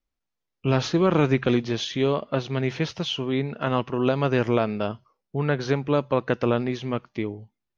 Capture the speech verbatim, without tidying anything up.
La seva radicalització es manifesta sovint en el problema d'Irlanda, un exemple pel catalanisme actiu.